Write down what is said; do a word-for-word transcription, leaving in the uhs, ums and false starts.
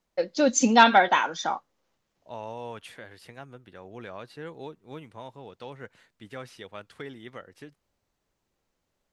就情感本打的少。哦，确实情感本比较无聊。其实我我女朋友和我都是比较喜欢推理本，其实